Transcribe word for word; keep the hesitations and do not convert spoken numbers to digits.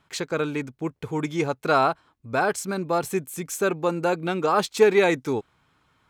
ಪ್ರೇಕ್ಷಕರಲ್ಲಿದ್ ಪುಟ್ಟ್ ಹುಡ್ಗಿ ಹತ್ರ batsman ಬಾರ್ಸಿದ್ sixer ಬಂದಾಗ್ ನಂಗ್ ಆಶ್ಚರ್ಯ ಆಯ್ತು.